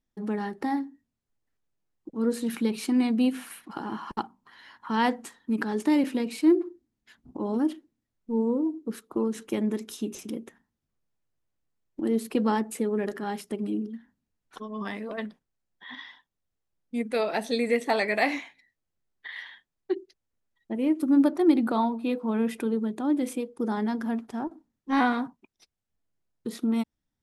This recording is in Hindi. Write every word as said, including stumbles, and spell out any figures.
बढ़ाता है और उस रिफ्लेक्शन में भी हा, हाथ निकालता है रिफ्लेक्शन और वो उसको उसके अंदर खींच लेता है और उसके बाद से वो लड़का आज तक नहीं मिला। ओह माय गॉड, ये तो असली जैसा लग रहा है। अरे तुम्हें पता है मेरे गांव की एक हॉरर स्टोरी बताओ। जैसे एक पुराना घर था, हाँ उसमें